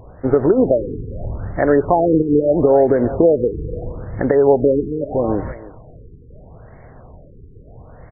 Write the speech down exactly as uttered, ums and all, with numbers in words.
of Levi, and refined in red gold and silver, and they will bring offerings